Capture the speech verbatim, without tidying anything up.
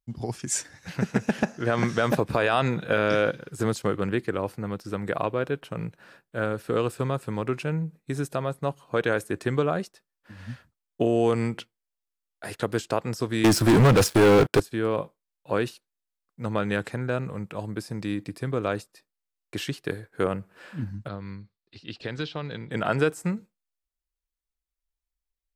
Profis. wir, haben, wir haben vor ein paar Jahren, äh, sind wir uns schon mal über den Weg gelaufen, haben wir zusammen gearbeitet, schon äh, für eure Firma, für Modogen hieß es damals noch. Heute heißt ihr Timberleicht. Mhm. Und ich glaube, wir starten so wie, so wie immer, dass wir, dass wir euch nochmal näher kennenlernen und auch ein bisschen die, die Timberleicht-Geschichte hören. Mhm. Ähm, ich ich kenne sie schon in, in Ansätzen.